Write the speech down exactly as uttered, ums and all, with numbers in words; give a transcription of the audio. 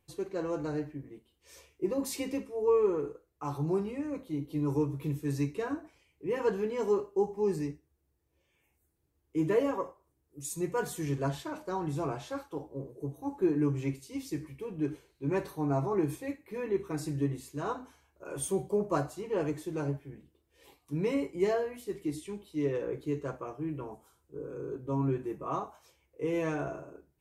respectent la loi de la République. Et donc, ce qui était pour eux harmonieux, qui, qui, ne, qui ne faisait qu'un, eh bien, va devenir opposé. Et d'ailleurs, ce n'est pas le sujet de la charte. Hein. En lisant la charte, on, on comprend que l'objectif, c'est plutôt de, de mettre en avant le fait que les principes de l'islam euh, sont compatibles avec ceux de la République. Mais il y a eu cette question qui est, qui est apparue dans, euh, dans le débat. Et euh,